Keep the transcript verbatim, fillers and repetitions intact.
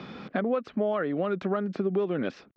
And what's more, he wanted to run into the wilderness.